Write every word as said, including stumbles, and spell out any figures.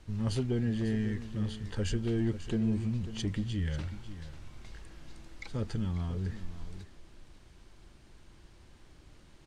Nasıl dönecek? Nasıl? Taşıdığı yükten uzun çekici ya. Satın al abi.